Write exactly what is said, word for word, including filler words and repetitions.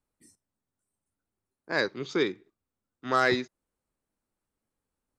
É, não sei. Mas